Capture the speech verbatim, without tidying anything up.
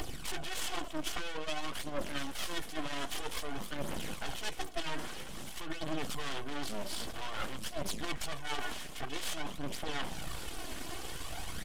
traditional control locks and, and safety locks, that sort of thing, I keep it there for regulatory reasons. Uh, it's, it's good to have traditional control.